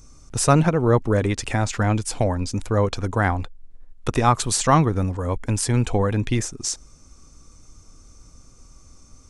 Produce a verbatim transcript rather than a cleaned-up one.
The son had a rope ready to cast round its horns and throw it to the ground, but the ox was stronger than the rope and soon tore it in pieces.